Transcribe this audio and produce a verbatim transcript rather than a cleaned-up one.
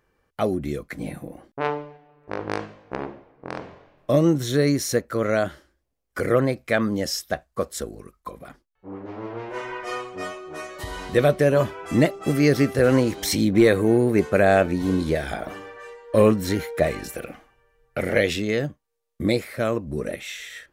Audioknihu Ondřej Sekora, Kronika města Kocourkova. Devatero neuvěřitelných příběhů vyprávím já, Oldřich Kaiser. Režie Michal Bureš.